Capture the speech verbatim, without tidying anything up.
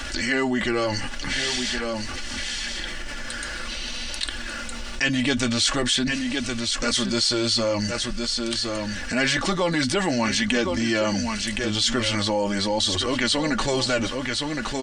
here we could um here we could um and you get the description and you get the description. That's what this is. Um, that's what this is. Um, and as you click on these different ones, you, you get the um ones, you get the description the, uh, is all of these also. So, okay, so I'm gonna close that. Okay, so I'm gonna close.